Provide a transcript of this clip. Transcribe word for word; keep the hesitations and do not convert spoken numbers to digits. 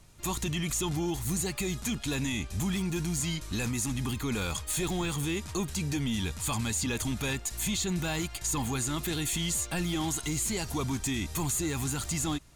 Porte du Luxembourg vous accueille toute l'année. Bowling de Douzy, la maison du bricoleur, Ferron Hervé, Optique deux mille, Pharmacie La Trompette, Fish and Bike, Sans Voisin, Père et Fils, Allianz et C'est à quoi beauté. Pensez à vos artisans.